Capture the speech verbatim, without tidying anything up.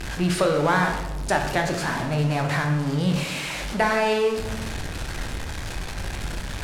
รีเฟอร์ว่าจัดการศึกษาในแนวทางนี้ได้